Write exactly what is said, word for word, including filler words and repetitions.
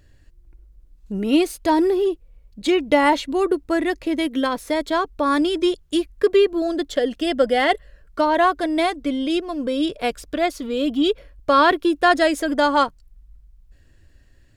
में सटन्न ही जे डैशबोर्ड उप्पर रक्खे दे ग्लासै चा पानी दी इक बी बूंद छलके बगैर कारा कन्नै दिल्ली मुंबई ऐक्सप्रैस्स वेऽ गी पार कीता जाई सकदा हा।